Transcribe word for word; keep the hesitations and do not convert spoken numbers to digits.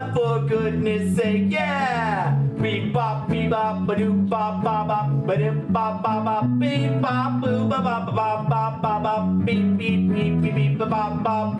For goodness sake, yeah! Beep bop, beep bop, ba doop bop, bop bop, ba doop bop, bop bop, beep bop, boo, ba bop, bop bop, bop bop, beep beep beep beep beep, ba bop bop.